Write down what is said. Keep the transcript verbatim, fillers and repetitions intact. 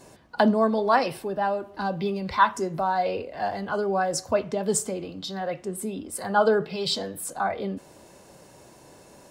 a normal life without uh, being impacted by uh, an otherwise quite devastating genetic disease. And other patients are in